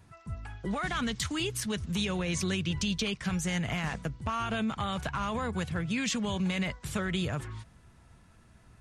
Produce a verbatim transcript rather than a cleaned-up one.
Word on the tweets with V O A's Lady D J comes in at the bottom of the hour with her usual minute thirty of